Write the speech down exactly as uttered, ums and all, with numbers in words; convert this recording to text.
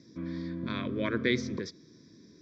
uh, water basin district.